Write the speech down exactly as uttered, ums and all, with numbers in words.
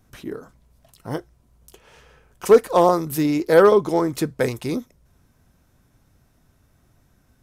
here. All right. Click on the arrow going to banking.